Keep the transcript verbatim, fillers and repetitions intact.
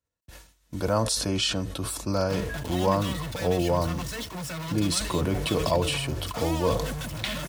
Ground station to fly one oh one. Please correct your altitude. Over.